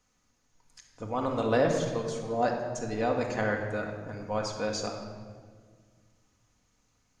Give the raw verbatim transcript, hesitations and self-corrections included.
The one on the left looks right to the other character and vice versa.